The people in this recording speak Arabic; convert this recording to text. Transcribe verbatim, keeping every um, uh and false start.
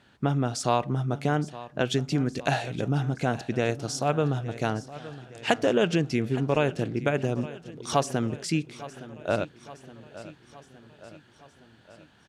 مهما صار، مهما كان الأرجنتين متأهلة، مهما كانت بدايتها الصعبة، مهما كانت حتى الأرجنتين في مبارياتها اللي بعدها خاصة المكسيك